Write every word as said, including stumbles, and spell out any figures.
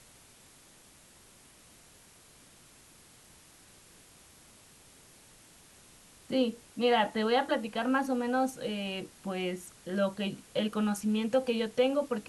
Sí, mira, te voy a platicar más o menos, eh, pues, lo que, el conocimiento que yo tengo, porque